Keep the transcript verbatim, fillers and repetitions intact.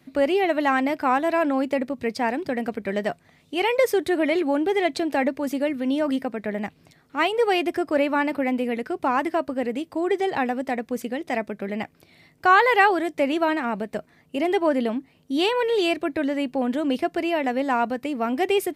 பெரிய அளவிலான காலரா நோய் தடுப்பு பிரச்சாரம் தொடங்கப்பட்டுள்ளது. இரண்டு சுற்றுகளில் ஒன்பது லட்சம் தடுப்பூசிகள் விநியோகிக்கப்பட்டுள்ளன. ஐந்து வயதுக்கு குறைவான குழந்தைகளுக்கு பாதுகாப்பு கருதி கூடுதல் அளவு தடுப்பூசிகள் தரப்பட்டுள்ளன. காலரா ஒரு தெளிவான ஆபத்து. இருந்தபோதிலும் ஏமனில் ஏற்பட்டுள்ளதை போன்று மிகப்பெரிய அளவில் ஆபத்தை வங்கதேச